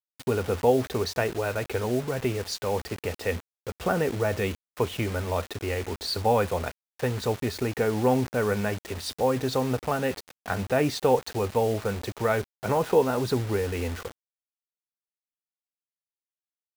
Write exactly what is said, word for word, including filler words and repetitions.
will have evolved to a state where they can already have started getting the planet ready for human life to be able to survive on it. Things obviously go wrong, there are native spiders on the planet, and they start to evolve and to grow, and I thought that was a really interesting